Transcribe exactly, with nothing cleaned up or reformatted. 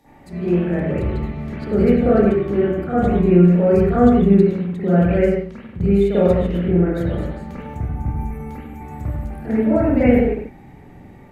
today graduate. So therefore it will contribute or it contributes to address this shortage of human resources. An important benefit